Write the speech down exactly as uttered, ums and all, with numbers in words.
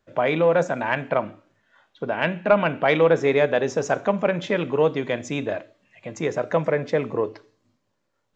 pylorus and antrum. So the antrum and pylorus area, there is a circumferential growth you can see there. You can see a circumferential growth.